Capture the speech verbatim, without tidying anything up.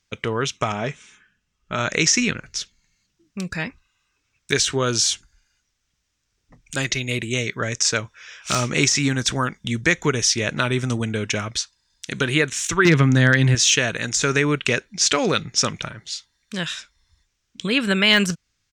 outdoors by uh, A C units. Okay. This was nineteen eighty-eight, right? So um, A C units weren't ubiquitous yet, not even the window jobs. But he had three of them there in his shed, and so they would get stolen sometimes. Ugh. Leave the man's